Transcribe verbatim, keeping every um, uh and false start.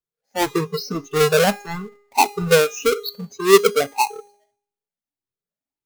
Having proceeded during the lesson, Captain Bill's ships continued the blockade.